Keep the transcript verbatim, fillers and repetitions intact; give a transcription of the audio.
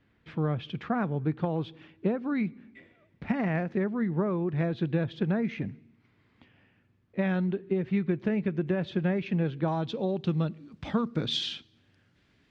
for us to travel, because every path, every road has a destination. And if you could think of the destination as God's ultimate purpose,